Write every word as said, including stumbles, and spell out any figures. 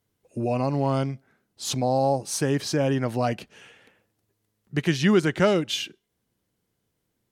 one-on-one, small, safe setting of like, because you as a coach,